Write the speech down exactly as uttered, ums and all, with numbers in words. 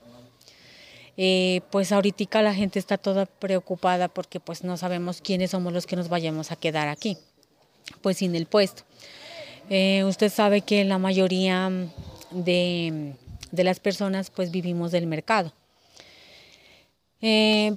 Eh, pues ahorita la gente está toda preocupada porque pues no sabemos quiénes somos los que nos vayamos a quedar aquí, pues sin el puesto. Eh, usted sabe que la mayoría de, de las personas pues vivimos del mercado. Eh,